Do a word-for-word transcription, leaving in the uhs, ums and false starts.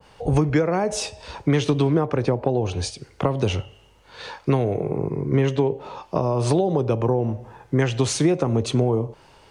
выбирать между двумя противоположностями, правда же? Ну, между э, злом и добром, между светом и тьмою.